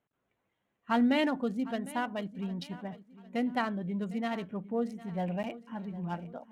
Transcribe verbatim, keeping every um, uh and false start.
Almeno così pensava il principe, tentando di indovinare i propositi del re al riguardo.